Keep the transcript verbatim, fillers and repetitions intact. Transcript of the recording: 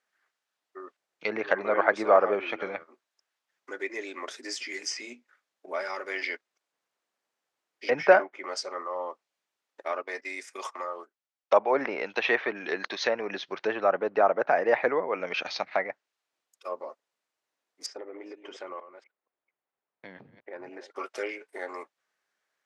ايه اللي يخليني اروح اجيب عربيه بالشكل ده؟ ما بين المرسيدس جي ال سي واي عربيه جيب. انت مثلا اه العربيه دي فخمه قوي. طب قول لي، انت شايف التوسان والسبورتاج العربيات دي عربيات عائليه حلوه ولا مش احسن حاجه؟ طبعا، بس انا بميل للتوسان. يعني السبورتاج يعني